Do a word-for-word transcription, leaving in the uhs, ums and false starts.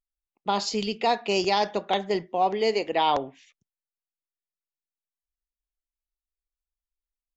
basílica que hi ha a tocar del poble de Graus.